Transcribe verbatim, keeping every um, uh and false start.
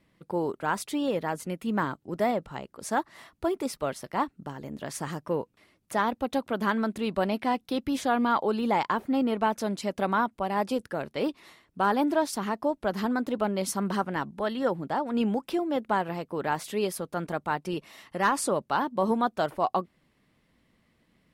को राष्ट्रिय राजनीतिमा उदय भएको छ पैंतिस वर्षका बालेन्द्र शाहको। चार पटक प्रधानमन्त्री बनेका केपी शर्मा ओलीलाई आफ्नै निर्वाचन क्षेत्रमा पराजित गर्दै बालेन्द्र शाहको प्रधानमन्त्री बन्ने सम्भावना बलियो हुँदा उनी मुख्य उम्मेद्वार रहेको राष्ट्रिय स्वतन्त्र पार्टी रासोपा बहुमततर्फ